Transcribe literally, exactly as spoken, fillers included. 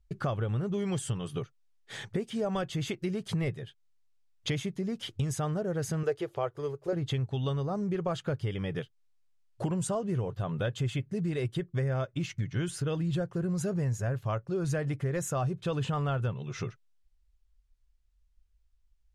kavramını duymuşsunuzdur. Peki ama çeşitlilik nedir? Çeşitlilik, insanlar arasındaki farklılıklar için kullanılan bir başka kelimedir. Kurumsal bir ortamda çeşitli bir ekip veya iş gücü sıralayacaklarımıza benzer farklı özelliklere sahip çalışanlardan oluşur.